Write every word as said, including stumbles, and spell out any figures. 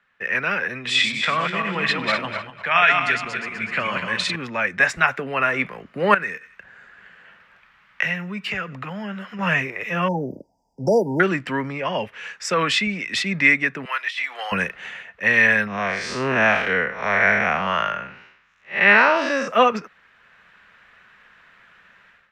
And I and she calmed me anyway. She was like, "Oh my God, you just made me calm." And she was like, "That's not the one I even wanted." And we kept going. I'm like, yo, that really threw me off. So she she did get the one that she wanted, and like, and I was just up.